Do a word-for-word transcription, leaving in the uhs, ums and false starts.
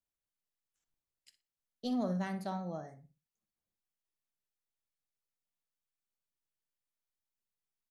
英文翻中文。